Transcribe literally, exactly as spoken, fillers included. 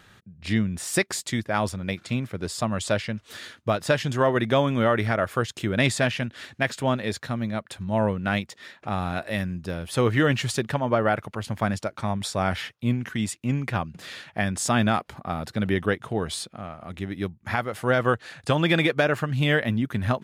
June sixth, two thousand eighteen for this summer session. But sessions are already going. We already had our first Q and A session. Next one is coming up tomorrow night. Uh, and uh, so if you're interested, come on by radicalpersonalfinance.com slash increase income and sign up. Uh, it's going to be a great course. Uh, I'll give it, you'll have it forever. It's only going to get better from here, and you can help